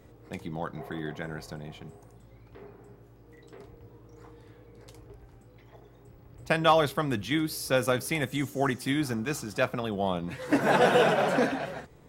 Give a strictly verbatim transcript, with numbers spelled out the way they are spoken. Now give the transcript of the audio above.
Thank you, Morton, for your generous donation. ten dollars from the Juice says, I've seen a few forty-twos, and this is definitely one.